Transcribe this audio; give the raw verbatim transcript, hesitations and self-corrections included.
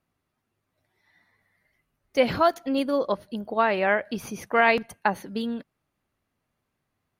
The hot needle of Inquirer is described as being